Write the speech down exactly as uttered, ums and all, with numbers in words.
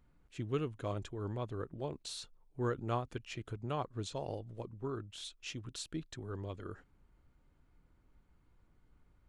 She would have gone to her mother at once, were it not that she could not resolve what words she would speak to her mother.